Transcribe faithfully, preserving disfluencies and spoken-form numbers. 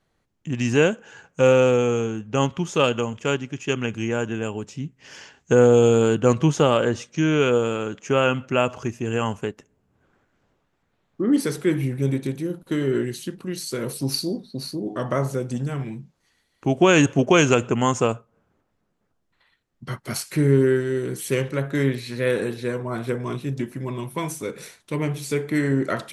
Je disais, euh, dans tout ça, donc tu as dit que tu aimes les grillades et les rôtis. Euh, dans tout ça, est-ce que euh, tu as un plat préféré en fait? Oui, oui, c'est ce que je viens de te dire, que je suis plus euh, foufou, foufou à base d'igname. Pourquoi, pourquoi exactement ça? Bah, parce que c'est un plat que j'ai j'ai man- j'ai mangé depuis mon enfance. Toi-même, tu sais que